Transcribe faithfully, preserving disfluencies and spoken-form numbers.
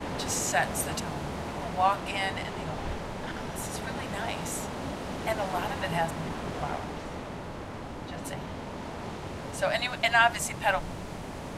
It just sets the tone. People walk in and they go, oh, this is really nice. And a lot of it has to do with flowers. Just saying. So anyway, and obviously petal